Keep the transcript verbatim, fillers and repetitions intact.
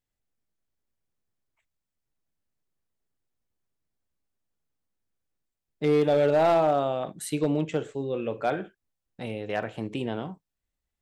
Eh, la verdad, sigo mucho el fútbol local eh, de Argentina, ¿no?